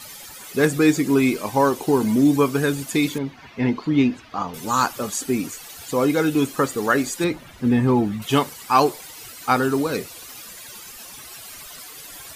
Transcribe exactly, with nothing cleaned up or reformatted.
That's basically a hardcore move of the hesitation, and it creates a lot of space. So all you got to do is press the right stick, and then he'll jump out, out of the way.